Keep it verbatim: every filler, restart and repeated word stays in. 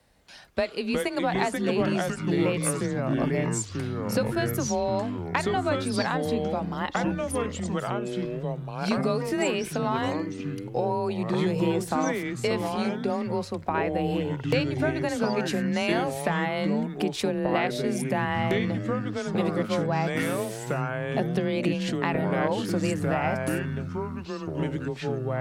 But if you but think about as think ladies, about as let's be real, okay? So first of all, I don't know about you, but I'm speaking about my I don't know about you, but I'm speaking about my You go to the hair salon or you do your hair yourself. If you don't also buy the hair, then you're probably gonna go get your nails done, get your lashes done, maybe go for a wax, a threading, I don't know. So there's that. Maybe go for a wax.